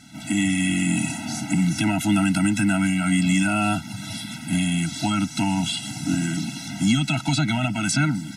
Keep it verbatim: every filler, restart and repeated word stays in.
eh, el tema fundamentalmente navegabilidad, eh, puertos eh, y otras cosas que van a aparecer